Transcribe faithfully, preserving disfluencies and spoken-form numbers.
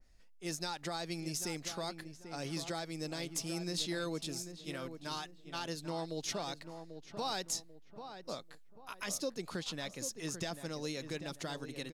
is not driving the same truck. Uh, he's driving the nineteen this year, which is, you know, not not his normal truck. But look, I still think Christian Eckes is definitely a good enough driver to get a